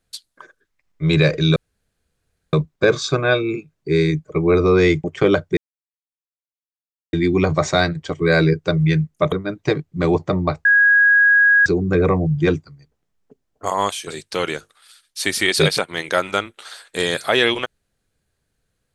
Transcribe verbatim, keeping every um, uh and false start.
Mira, en lo personal, eh, recuerdo de muchas de las pe- películas basadas en hechos reales también. Particularmente me gustan más la Segunda Guerra Mundial también. No, sí, la historia. Sí, sí, esa- Sí. esas me encantan. Eh, ¿hay alguna